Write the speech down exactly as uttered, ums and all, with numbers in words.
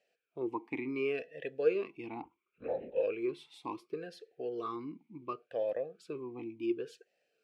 o vakarinėje riboje yra Mongolijos sostinės Ulan Batoro savivaldybės